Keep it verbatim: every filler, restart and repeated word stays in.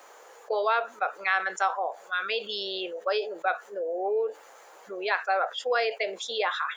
กลัวว่าแบบงานมันจะออกมาไม่ดีหนูก็หนูแบบหนูหนูอยากจะแบบช่วยเต็มที่อะค่ะ